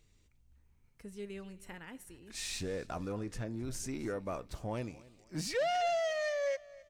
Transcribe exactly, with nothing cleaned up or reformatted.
Because you're the only ten I see. Shit, I'm the only ten you see. You're about twenty. Shit!